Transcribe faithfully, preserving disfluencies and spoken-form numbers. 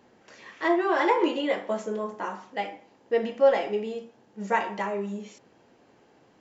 I don't know I like reading like personal stuff like when people like maybe write diaries